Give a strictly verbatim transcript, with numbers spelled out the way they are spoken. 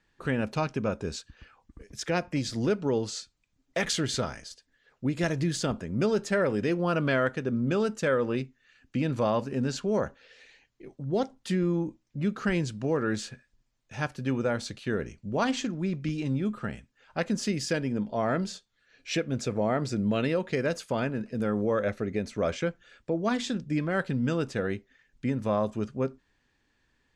Crane, I've talked about this. It's got these liberals exercised. We got to do something. Militarily, they want America to militarily be involved in this war. What do Ukraine's borders have to do with our security? Why should we be in Ukraine? I can see sending them arms, shipments of arms and money. Okay, that's fine in, in their war effort against Russia. But why should the American military be involved with what